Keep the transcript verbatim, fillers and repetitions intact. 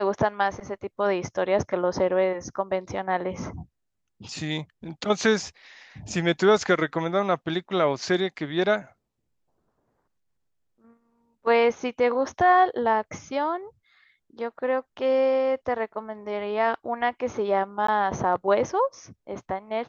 ¿Te gustan más ese tipo de historias que los héroes convencionales? Sí, entonces, si me tuvieras que recomendar una película o serie que viera, Mm, Pues si te gusta la acción, yo creo que te recomendaría una que se llama Sabuesos, está en Netflix.